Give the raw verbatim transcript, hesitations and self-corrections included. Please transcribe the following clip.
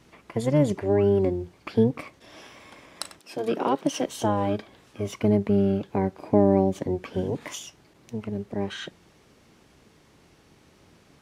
because it is green and pink. So the opposite side is going to be our corals and pinks. I'm going to brush